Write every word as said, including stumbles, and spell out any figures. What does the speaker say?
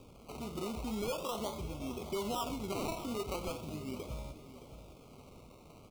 descobrindo o meu projeto de vida, que eu realizei o meu projeto de vida.